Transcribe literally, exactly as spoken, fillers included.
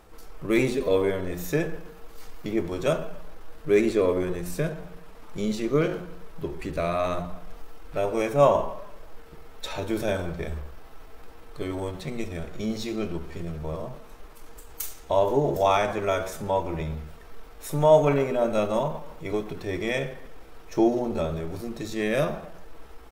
raise awareness, 이게 뭐죠? raise awareness, 인식을 높이다 라고 해서 자주 사용돼요. 그러니까 요건 챙기세요. 인식을 높이는 거. of wildlife smuggling. 스머글링이라는 단어, 이것도 되게 좋은 단어예요. 무슨 뜻이에요?